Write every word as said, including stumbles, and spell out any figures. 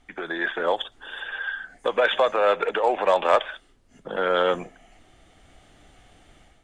in de eerste helft. Waarbij Sparta de overhand had. Uh,